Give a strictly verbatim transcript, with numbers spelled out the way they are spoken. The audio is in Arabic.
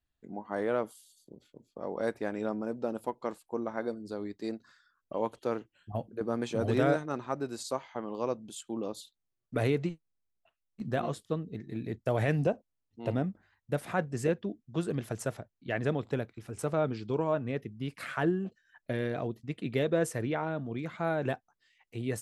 محيرة في, في, في أوقات، يعني لما نبدأ نفكر في كل حاجة من زاويتين أو أكتر، ما هو بنبقى مش ما هو قادرين إن ده، إحنا نحدد الصح من الغلط بسهولة أصلا. ما هي دي، ده مم. اصلا ال- ال- التوهان ده، مم. تمام، ده في حد ذاته جزء من الفلسفه. يعني زي ما قلت لك، الفلسفه مش دورها ان هي تديك حل، آه، او تديك اجابه سريعه مريحه، لا. هي